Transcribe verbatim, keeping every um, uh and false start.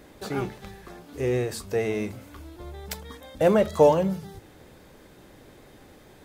Sí. Este... Emmett Cohen